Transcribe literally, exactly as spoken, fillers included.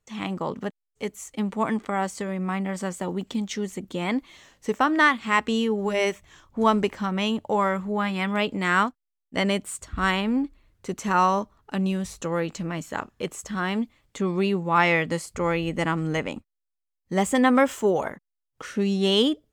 tangled. But it's important for us to remind ourselves that we can choose again. So if I'm not happy with who I'm becoming or who I am right now, then it's time to tell a new story to myself. It's time to rewire the story that I'm living. Lesson number four, create